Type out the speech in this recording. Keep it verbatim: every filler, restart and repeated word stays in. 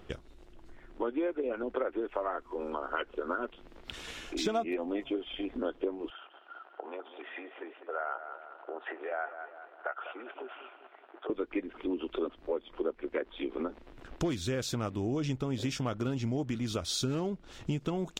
Yeah. Bom dia, Adriano. É um prazer falar com a Rádio Senado. E Senado... realmente hoje nós temos momentos difíceis para conciliar taxistas e todos aqueles que usam o transporte por aplicativo, né? Pois é, senador. Hoje, então, existe uma grande mobilização. Então,